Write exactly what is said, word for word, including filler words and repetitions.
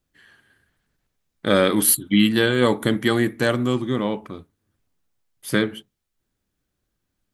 Ah, o Sevilha é o campeão eterno da Liga Europa, percebes?